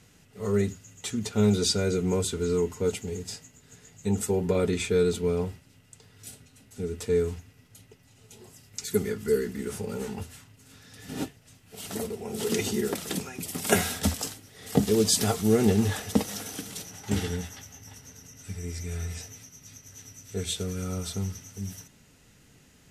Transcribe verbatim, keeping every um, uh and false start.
Already two times the size of most of his little clutch mates. In full body shed as well. Look at the tail. It's going to be a very beautiful animal. There's another one over here. Like, it would stop running. Look at it. Look at these guys. They're so awesome.